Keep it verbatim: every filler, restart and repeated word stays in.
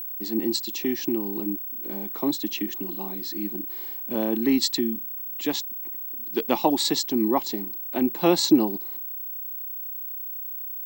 is an institutional and uh, constitutional lies even, uh, leads to just the, the whole system rotting, and personal